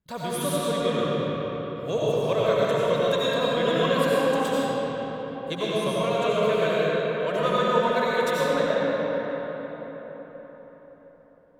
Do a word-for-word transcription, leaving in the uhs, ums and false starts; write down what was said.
କଥା ବିଶ୍ୱାସ କରିପାରିବି। ମୋ ଖବରକାଗଜ ପ୍ରତ୍ୟେକ ଥର ବିଳମ୍ବରେ ଆସି ପହଞ୍ଚୁଛି ଏବଂ ସକାଳ ଜଳଖିଆ ବେଳେ ପଢ଼ିବା ପାଇଁ ମୋ ପାଖରେ କିଛି ନଥାଏ।